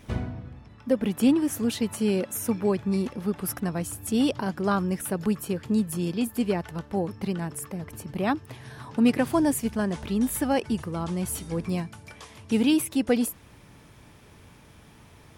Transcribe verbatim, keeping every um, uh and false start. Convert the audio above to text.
Добрый день, вы слушаете субботний выпуск новостей о главных событиях недели с девятого по тринадцатое октября. У микрофона Светлана Принцева и главное сегодня. Еврейские палестинцы